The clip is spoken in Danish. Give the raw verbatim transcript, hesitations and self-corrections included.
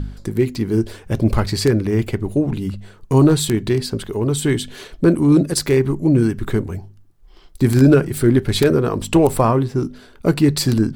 Det vigtige ved, at den praktiserende læge kan berolige, undersøge det, som skal undersøges, men uden at skabe unødig bekymring. Det vidner ifølge patienterne om stor faglighed og giver tillid